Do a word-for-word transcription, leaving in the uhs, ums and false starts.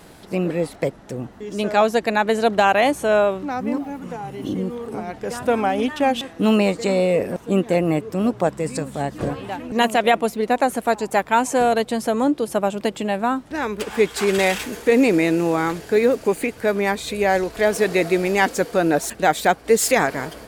Din respectul. Din cauza că n-aveți răbdare să... N-avem răbdare și nu, că stăm aici. Nu merge internetul, nu poate să facă. Da. N-ați avea posibilitatea să faceți acasă recensământul, să vă ajute cineva? N-am pe cine, pe nimeni nu am. Că eu cu fiica mea și ea lucrează de dimineață până la șapte seara.